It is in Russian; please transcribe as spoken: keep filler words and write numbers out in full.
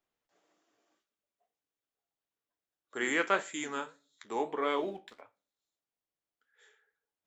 привет афина доброе утро